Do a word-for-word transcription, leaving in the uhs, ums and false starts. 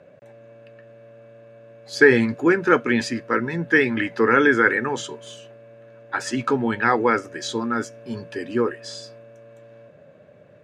Se encuentra principalmente en litorales arenosos, así como en aguas de zonas interiores.